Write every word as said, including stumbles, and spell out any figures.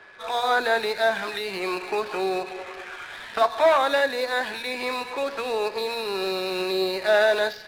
قال لأهلهم كثوا فقال لأهلهم كثوا إني آنست